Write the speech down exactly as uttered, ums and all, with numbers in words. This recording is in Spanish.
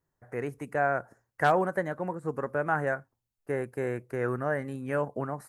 característica, cada una tenía como que su propia magia, que, que, que uno de niño, uno